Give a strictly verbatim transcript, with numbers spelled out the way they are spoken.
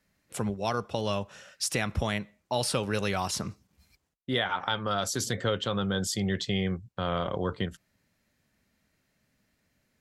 from a water polo standpoint, also really awesome. Yeah, I'm an assistant coach on the men's senior team, uh, working